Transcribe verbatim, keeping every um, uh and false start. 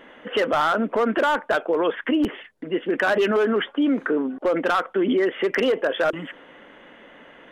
ceva în contract acolo scris, despre care noi nu știm, că contractul e secret, așa.